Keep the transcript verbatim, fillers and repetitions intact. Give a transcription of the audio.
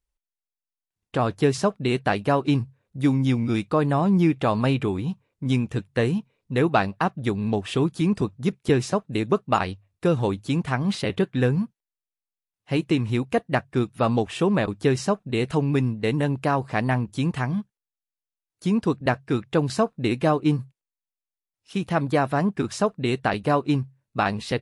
Trò chơi sóc đĩa tại Gaoin, dù nhiều người coi nó như trò may rủi, nhưng thực tế, nếu bạn áp dụng một số chiến thuật giúp chơi sóc đĩa bất bại, cơ hội chiến thắng sẽ rất lớn. Hãy tìm hiểu cách đặt cược và một số mẹo chơi sóc đĩa thông minh để nâng cao khả năng chiến thắng. Chiến thuật đặt cược trong sóc đĩa Gaoin. Khi tham gia ván cược sóc đĩa tại Gaoin, bạn sẽ